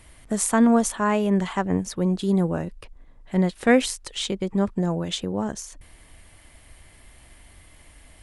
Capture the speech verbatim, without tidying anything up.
The sun was high in the heavens when Jean awoke, and at first she did not know where she was.